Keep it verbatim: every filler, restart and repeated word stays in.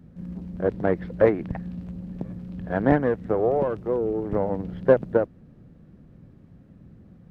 That makes eight. And then if the war goes on stepped up